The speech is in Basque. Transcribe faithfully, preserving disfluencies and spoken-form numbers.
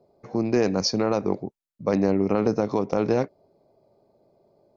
Erakunde nazionala dugu, baina lurraldeetako taldeak...